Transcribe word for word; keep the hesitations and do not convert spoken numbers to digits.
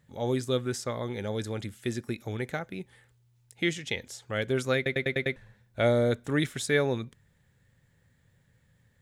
always loved this song and always want to physically own a copy, here's your chance, right? There's like, like, like, like uh, three for sale on the